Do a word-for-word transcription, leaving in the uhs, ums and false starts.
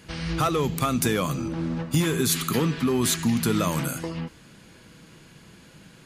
Hallo Pantheon, hier ist grundlos gute Laune.